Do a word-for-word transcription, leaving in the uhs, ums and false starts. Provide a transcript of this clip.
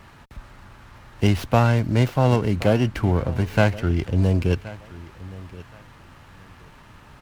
A spy may follow a guided tour of a factory and then get